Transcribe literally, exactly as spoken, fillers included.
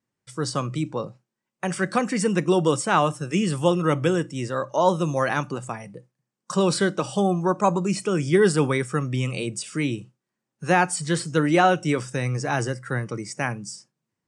for some people. And for countries in the global south, these vulnerabilities are all the more amplified. Closer to home, we're probably still years away from being AIDS-free. That's just the reality of things as it currently stands.